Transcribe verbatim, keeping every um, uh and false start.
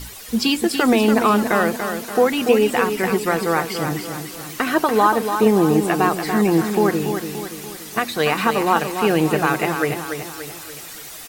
Jesus remained on earth forty days after his resurrection. I have a lot of feelings about turning forty. Actually, I have a lot of feelings about everything.